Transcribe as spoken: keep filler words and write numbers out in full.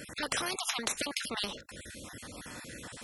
How kind of him to think of me.